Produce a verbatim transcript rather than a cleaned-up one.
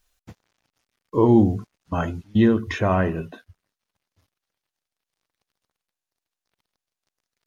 Oh, my dear child!